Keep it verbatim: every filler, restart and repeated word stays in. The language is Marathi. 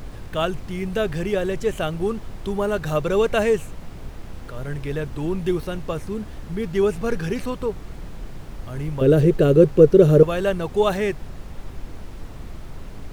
काल तीनदा घरी आल्याचे सांगून तू मला घाबरवत आहेस, कारण गेल्या दोन दिवसांपासून मी दिवसभर घरीच होतो आणि मला हे कागदपत्र हरवायला नको आहेत.